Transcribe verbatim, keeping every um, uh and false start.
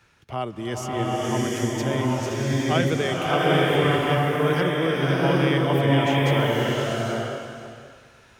Part of the S E N commentary teams over there covering for him. I had a word with him on the off the